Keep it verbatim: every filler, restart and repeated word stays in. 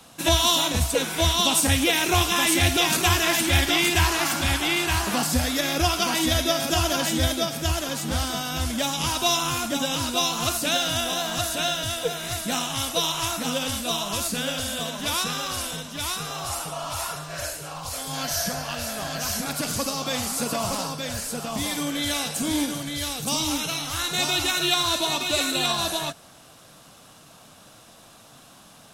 واسه یه رقیه دخترش بمیرش بمیرش واسه یه رقیه دخترش یه دخترش من یا ابا عبدالله حسین یا ابا عبدالله حسین ماشاءالله رحمت خدا به این صدا بیرونیا تو همه بگن یا ابا عبدالله